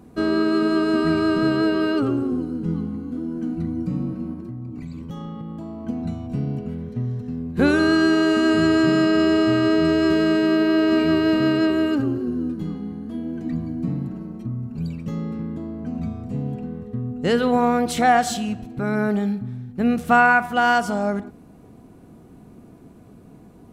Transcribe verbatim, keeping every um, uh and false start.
There's one trash heap burning, them fireflies are